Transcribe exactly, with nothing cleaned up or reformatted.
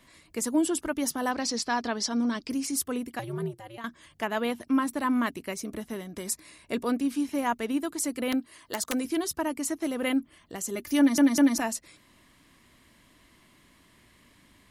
que según sus propias palabras está atravesando una crisis política y humanitaria cada vez más dramática y sin precedentes. El pontífice ha pedido que se creen las condiciones para que se celebren las elecciones.